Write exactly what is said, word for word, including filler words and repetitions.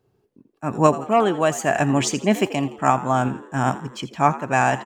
uh, well, probably was a, a more significant problem, uh, which you talk about,